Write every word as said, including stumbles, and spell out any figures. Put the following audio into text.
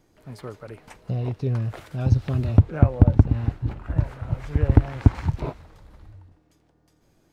Nice work, buddy. Yeah, you too, man. That was a fun day. That was. Yeah. That was really nice.